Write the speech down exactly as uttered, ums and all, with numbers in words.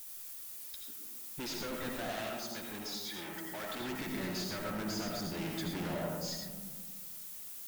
He spoke at the Adam Smith Institute, arguing against government subsidy to the arts.